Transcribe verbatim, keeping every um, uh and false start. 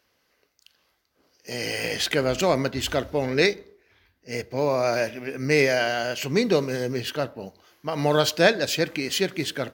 eh, ska vara så med de scarponi e poi me somindo mi scarpo ma morastel cerchi cerchi scarponi